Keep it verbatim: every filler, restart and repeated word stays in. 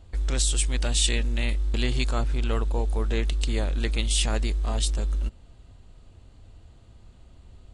actress Sushmita Sen ने भले ही काफी लड़कों को डेट किया, लेकिन शादी आज तक